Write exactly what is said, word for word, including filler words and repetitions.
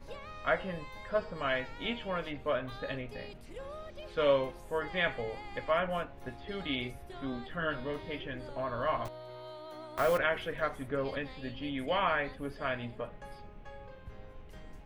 I can customize each one of these buttons to anything. So, for example, if I want the two D to turn rotations on or off, I would actually have to go into the G U I to assign these buttons.